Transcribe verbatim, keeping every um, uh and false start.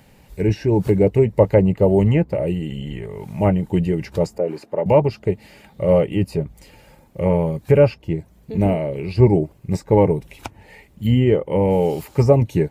решила приготовить, пока никого нет, а и маленькую девочку оставили с прабабушкой, эти пирожки на жиру, на сковородке. И в казанке